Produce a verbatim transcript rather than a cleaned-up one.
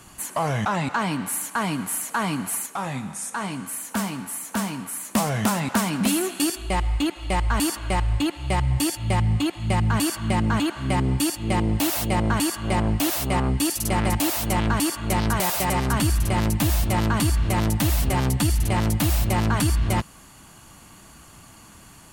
eins, eins, eins, eins, eins, eins, eins, eins, eins. Wien, Ida, Ida, Ida, Ida, Ida, Ida, Ida, Ida, Ida, Ida, Ida, Ida, Ida, Ida, Ida, Ida, Ida, Ida, Ida, Ida.